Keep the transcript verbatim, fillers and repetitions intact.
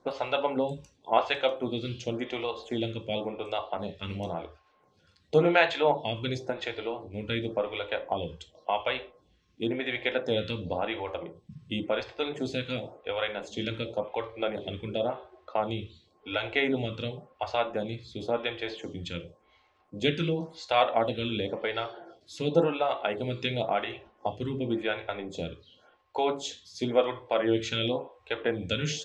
ఒక సందర్భంలో Asia cup two thousand twenty టూలో శ్రీలంక పాల్గొంటుందా అనే అనుమానాలు. తొలి మ్యాచ్లో ఆఫ్ఘనిస్తాన్ చేతిలో నూట ఐదు పరుగులకే ఆల్అౌట్, ఆపై ఎనిమిది వికెట్ల తేడాతో భారీ ఓటమి. ఈ పరిస్థితులను చూశాక ఎవరైనా శ్రీలంక కప్ కొడుతుందని అనుకుంటారా? కానీ లంకేయులు మాత్రం అసాధ్యాన్ని సుసాధ్యం చేసి చూపించారు. జట్టులో స్టార్ ఆటగాళ్లు లేకపోయినా సోదరుల్లా ఐకమత్యంగా ఆడి అపురూప విజయాన్ని అందించారు. కోచ్ సిల్వర్వుడ్ పర్యవేక్షణలో కెప్టెన్ ధనుష్